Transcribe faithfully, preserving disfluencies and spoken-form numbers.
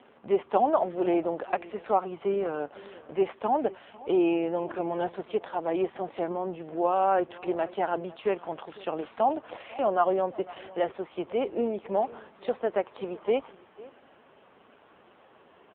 des stands. On voulait donc accessoiriser euh, des stands. Et donc mon associé travaille essentiellement du bois et toutes les matières habituelles qu'on trouve sur les stands. Et on a orienté la société uniquement sur cette activité